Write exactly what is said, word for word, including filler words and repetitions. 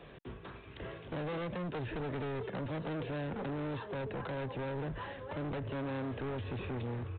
La meva tentació de grec em fa pensar en un estat que vaig veure quan vaig anar amb tu a Sicília.